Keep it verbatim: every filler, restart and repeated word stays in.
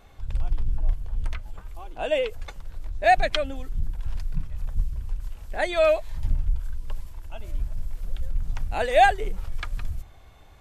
Allez, eh ben Cornoul. Aïe. Allez, allez.